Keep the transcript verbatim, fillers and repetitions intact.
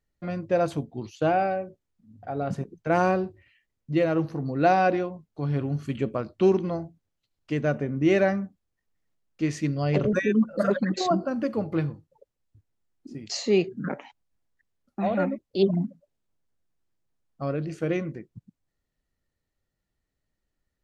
a la sucursal, a la central, llenar un formulario, coger un ficho para el turno, que te atendieran, que si no hay red, o sea, es bastante complejo. Sí, sí, claro. Ahora, no, y... ahora es diferente.